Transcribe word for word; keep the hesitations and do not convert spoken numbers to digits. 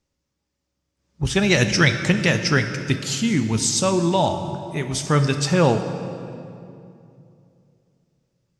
Was going to get a drink, couldn't get a drink. The queue was so long, it was from the till.